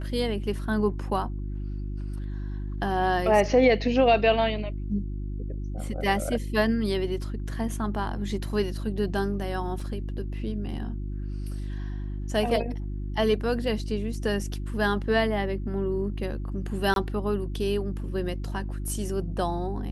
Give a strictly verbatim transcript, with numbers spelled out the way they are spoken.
pris avec les fringues au poids. Euh, ouais, ça, il y a toujours à Berlin, il y en a plus. C'était ouais, assez ouais. fun, il y avait des trucs très sympas. J'ai trouvé des trucs de dingue d'ailleurs en fripe depuis, mais euh... c'est vrai ah, qu'à ouais. à l'époque, j'achetais juste euh, ce qui pouvait un peu aller avec mon look, euh, qu'on pouvait un peu relooker, on pouvait mettre trois coups de ciseaux dedans. Et...